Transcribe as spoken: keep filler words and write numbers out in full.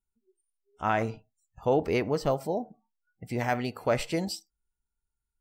I hope it was helpful. If you have any questions,